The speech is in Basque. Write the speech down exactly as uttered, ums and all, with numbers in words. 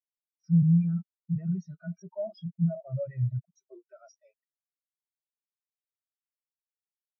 Zurina berriz elkartzeko sekulako adorea erakutsiko dute gazteek.